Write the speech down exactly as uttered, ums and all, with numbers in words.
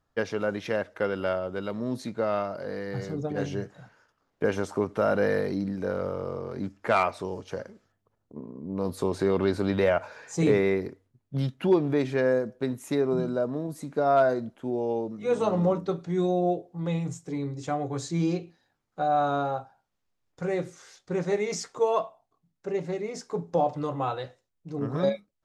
piace la ricerca della, della musica e piace, Assolutamente. piace ascoltare il, eh, il caso, cioè, mh, non so se ho reso l'idea. Sì, E il tuo invece pensiero della musica, il tuo... io sono mh, molto più mainstream, diciamo così. Eh, pref- preferisco, preferisco pop normale. mhm, Dunque,